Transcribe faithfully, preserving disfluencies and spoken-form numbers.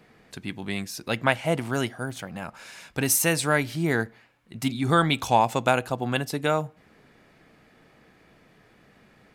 to people being like, my head really hurts right now. But it says right here, did you hear me cough about a couple minutes ago?